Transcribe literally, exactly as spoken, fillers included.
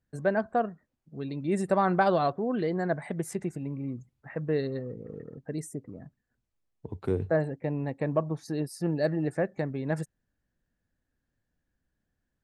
اسباني اكتر. والانجليزي طبعا بعده على طول، لان انا بحب السيتي في الانجليزي، بحب آه، فريق السيتي يعني. اوكي. كان كان برضه السيزون اللي قبل اللي فات كان بينافس